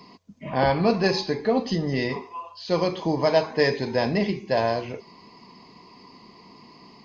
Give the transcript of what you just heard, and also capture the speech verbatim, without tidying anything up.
Un modeste cantinier se retrouve à la tête d'un héritage.